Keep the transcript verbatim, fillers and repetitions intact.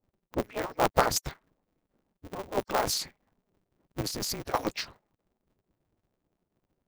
Comieron la pasta. No hubo clase. Necesita ocho.